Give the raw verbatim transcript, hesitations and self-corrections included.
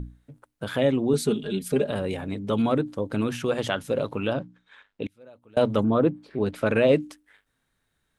تخيل وصل الفرقة يعني اتدمرت، هو كان وشه وحش على الفرقة كلها. الفرقة كلها اتدمرت واتفرقت.